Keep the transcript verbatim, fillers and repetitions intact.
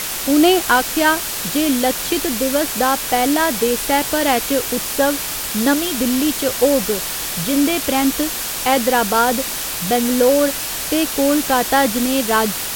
उ'नें आखेआ जे लच्छित दिवस दा पैह्‌ला देसै भरै च उत्सव नमीं दिल्ली च होग, जिंदे परैंत्त हैदराबाद, बैंगलोर ते कोलकाता जनेह् राज